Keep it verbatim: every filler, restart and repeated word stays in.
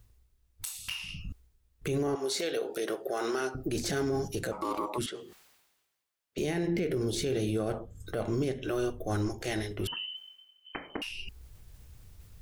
Ping'o mchele obedo kwan ma gichamo i kabedo duto. Pien tedo mchele yot dok mit loyo kwan mokene duto.